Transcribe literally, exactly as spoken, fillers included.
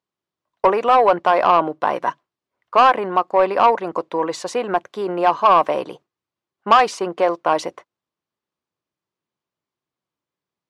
Oli lauantai-aamupäivä. Kaarin makoili aurinkotuolissa silmät kiinni ja haaveili. Maissin keltaiset